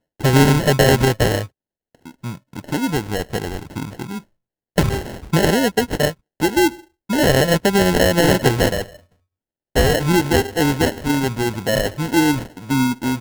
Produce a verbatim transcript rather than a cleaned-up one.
فمن أبادها لا تنسى لا أتمنى لا لا تنسى He is that and that thing that goes back. He is the